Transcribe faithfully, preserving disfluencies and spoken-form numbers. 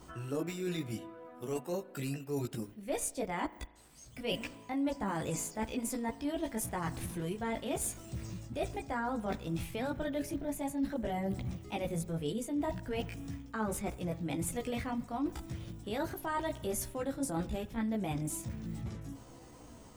Lobiulibi, Roko Kring Goto. Wist je dat kwik een metaal is dat in zijn natuurlijke staat vloeibaar is? Dit metaal wordt in veel productieprocessen gebruikt en het is bewezen dat kwik, als het in het menselijk lichaam komt, heel gevaarlijk is voor de gezondheid van de mens.